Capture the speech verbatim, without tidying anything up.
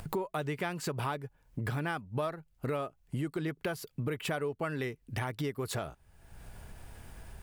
को अधिकांश भाग घना बर र युकलिप्टस वृक्षारोपणले ढाकिएको छ।